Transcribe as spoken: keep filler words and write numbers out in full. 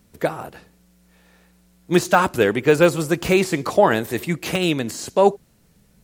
God. Let me stop there, because as was the case in Corinth, if you came and spoke